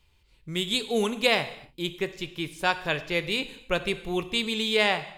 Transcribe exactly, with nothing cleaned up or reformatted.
मिगी हून गै इक चकित्सा खर्चे दी प्रतिपूर्ति मिली ऐ।